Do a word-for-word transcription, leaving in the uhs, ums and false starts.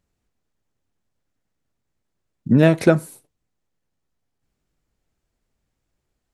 Ja, klar.